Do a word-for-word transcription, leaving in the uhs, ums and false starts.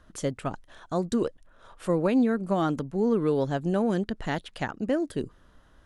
said Trot. "I'll do it, for when you're gone the Boolooroo will have no one to patch Cap'n Bill to."